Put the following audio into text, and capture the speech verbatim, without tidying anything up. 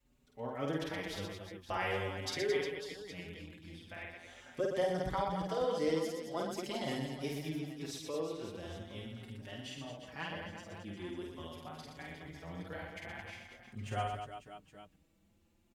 or other types of biomaterials, maybe used back. But then the problem with those is, once again, if you dispose of them in conventional patterns, like you do with most plastic bags when you throw in the grab trash, drop, drop, drop, drop.